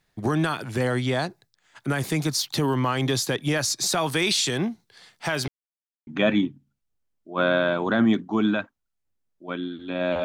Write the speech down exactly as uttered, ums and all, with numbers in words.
We're not there yet. And I think it's to remind us that, yes, salvation has جري ورمي الجلة وال